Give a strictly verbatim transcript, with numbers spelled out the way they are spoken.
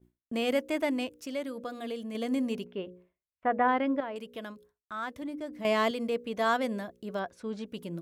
നേരത്തെ തന്നെ ചില രൂപങ്ങളിൽ നിലനിന്നിരിക്കെ സദാരംഗ് ആയിരിക്കണം ആധുനിക ഖയാലിന്റെ പിതാവെന്ന് ഇവ സൂചിപ്പിക്കുന്നു.